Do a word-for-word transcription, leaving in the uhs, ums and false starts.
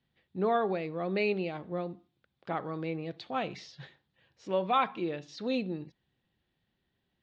Norway, Romania, Ro- got Romania twice, Slovakia, Sweden,